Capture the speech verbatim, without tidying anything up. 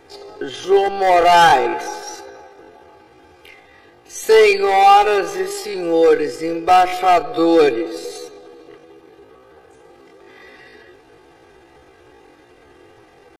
Jô Moraes. Senhoras e senhores embaixadores,